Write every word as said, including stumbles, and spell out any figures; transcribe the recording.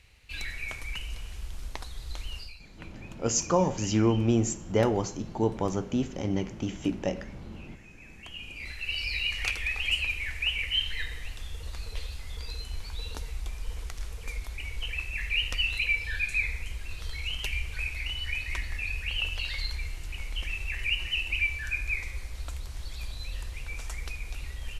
A score of zero means there was equal positive and negative feedback.